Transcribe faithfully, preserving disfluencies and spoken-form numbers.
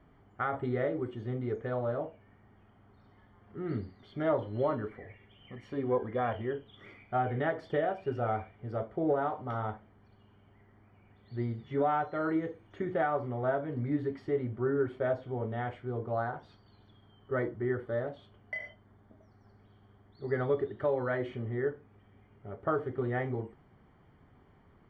I P A, which is India Pale Ale. Mmm, smells wonderful. Let's see what we got here. Uh, the next test is I is I pull out my the July thirtieth, two thousand eleven Music City Brewers Festival in Nashville glass. Great beer fest. We're going to look at the coloration here. Uh, perfectly angled.